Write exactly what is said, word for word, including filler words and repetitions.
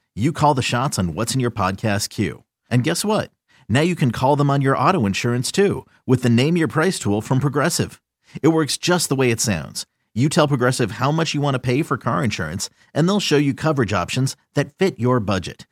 You call the shots on what's in your podcast queue. And guess what? Now you can call them on your auto insurance too with the Name Your Price tool from Progressive. It works just the way it sounds. You tell Progressive how much you want to pay for car insurance, and they'll show you coverage options that fit your budget.